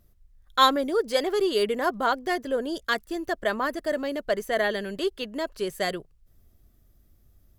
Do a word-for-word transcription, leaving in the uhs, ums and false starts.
ఆమెను జనవరి ఏడున బాగ్దాద్లోని అత్యంత ప్రమాదకరమైన పరిసరాల నుండి కిడ్నాప్ చేశారు.